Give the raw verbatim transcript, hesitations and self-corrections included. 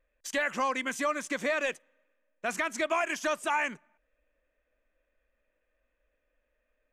Scarecrow, die Mission ist gefährdet! Das ganze Gebäude stürzt ein!